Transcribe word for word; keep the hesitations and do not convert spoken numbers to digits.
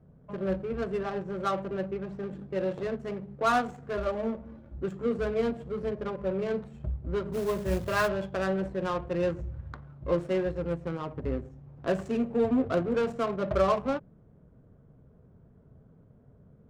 Alternativas e dar-lhes as alternativas, temos que ter agentes em quase cada um dos cruzamentos, dos entroncamentos de ruas de entradas para a Nacional treze ou saídas da Nacional treze. Assim como a duração da prova